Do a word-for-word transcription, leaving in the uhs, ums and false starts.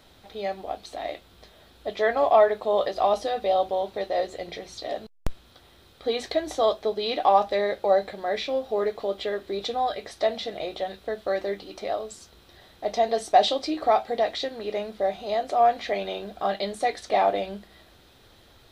P M website. A journal article is also available for those interested. Please consult the lead author or a commercial horticulture regional extension agent for further details. Attend a specialty crop production meeting for hands-on training on insect scouting